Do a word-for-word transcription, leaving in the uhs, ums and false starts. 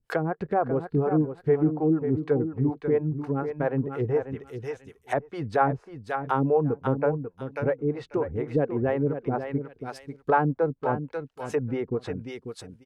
काठका वस्तुहरू Fevicol, mister glue pain, transparent adhesive, happy jars, almond butter र Aristo hexa designer plastic planter planter set दिएको छ।